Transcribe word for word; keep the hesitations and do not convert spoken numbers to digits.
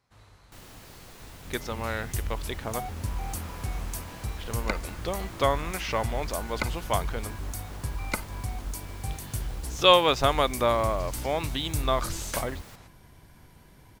Geht's nochmal gebrauchte Karre. Stellen wir mal unter und dann schauen wir uns an, was wir so fahren können. So, was haben wir denn da? Von Wien nach Salz.